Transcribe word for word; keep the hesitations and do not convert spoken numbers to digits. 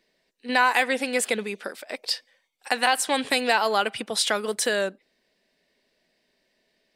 not everything is going to be perfect. And that's one thing that a lot of people struggle to